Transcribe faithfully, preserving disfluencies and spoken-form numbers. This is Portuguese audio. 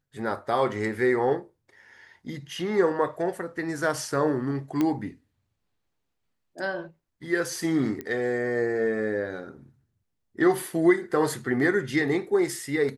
de Natal, de Réveillon, e tinha uma confraternização num clube. Ah, E assim, é, eu fui, então, esse primeiro dia nem conhecia